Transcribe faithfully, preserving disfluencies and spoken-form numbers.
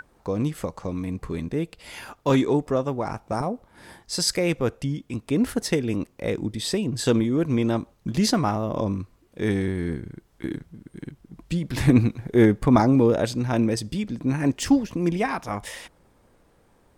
Gunny for at komme med en pointe, ikke? Og i Oh Brother, Where Art Thou, så skaber de en genfortælling af Odysseen, som i øvrigt minder lige så meget om øh, øh, Bibelen øh, på mange måder. Altså den har en masse Bibel, den har en tusind milliarder